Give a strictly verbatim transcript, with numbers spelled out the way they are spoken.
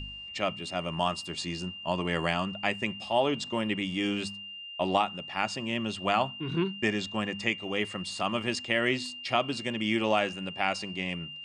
Chubb just have a monster season all the way around. I think Pollard's going to be used a lot in the passing game as well. Mm-hmm. That is going to take away from some of his carries. Chubb is going to be utilized in the passing game